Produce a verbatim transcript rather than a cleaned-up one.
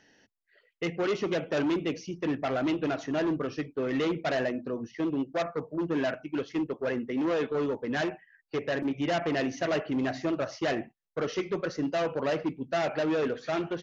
Es por ello que actualmente existe en el Parlamento Nacional un proyecto de ley para la introducción de un cuarto punto en el artículo ciento cuarenta y nueve del Código Penal que permitirá penalizar la discriminación racial, proyecto presentado por la exdiputada Claudia de los Santos